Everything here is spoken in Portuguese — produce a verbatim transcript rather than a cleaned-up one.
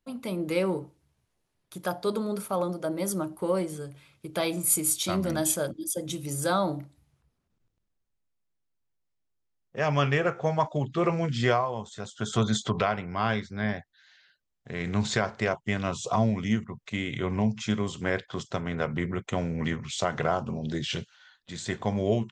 Entendeu que tá todo mundo falando da mesma coisa e tá insistindo Exatamente. nessa, nessa divisão? É a maneira como a cultura mundial, se as pessoas estudarem mais, né, e não se ater apenas a um livro, que eu não tiro os méritos também da Bíblia, que é um livro sagrado, não deixa de ser como outro.